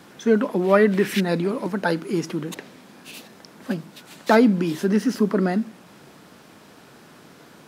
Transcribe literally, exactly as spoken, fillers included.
So you have to avoid this scenario of a type A student. Fine. Type B. So this is Superman.